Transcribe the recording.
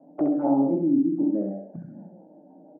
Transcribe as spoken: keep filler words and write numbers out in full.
คุณทำให้ดีที่สุดแล้ว